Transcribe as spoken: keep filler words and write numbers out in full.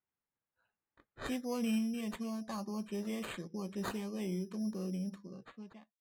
西柏林列车大多直接驶过这些位于东德领土的车站。